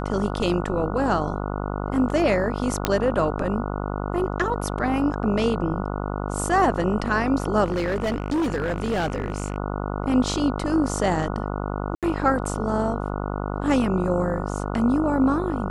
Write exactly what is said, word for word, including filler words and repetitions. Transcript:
till he came to a well, and there he split it open, and out sprang a maiden, seven times lovelier than either of the others. And she too said, "My heart's love, I am yours, and you are mine."